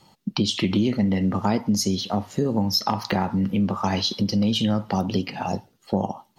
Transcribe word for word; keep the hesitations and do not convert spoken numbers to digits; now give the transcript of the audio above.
Die Studierenden bereiten sich auf Führungsaufgaben im Bereich International Public Health vor.